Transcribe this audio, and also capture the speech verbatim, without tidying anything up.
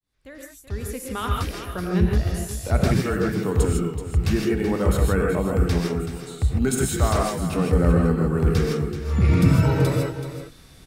There's three six Mafia from Memphis. I think it's very difficult to give anyone else credit other than Mystic Styles is a joint that I remember really, really.